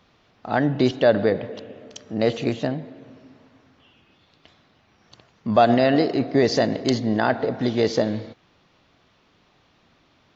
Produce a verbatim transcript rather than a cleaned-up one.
undisturbed. Next question. Bernoulli equation is not application.